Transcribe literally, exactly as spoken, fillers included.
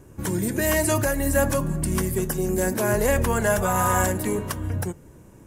Kulibenzo organiza pokuti fetinga kale pona bantu.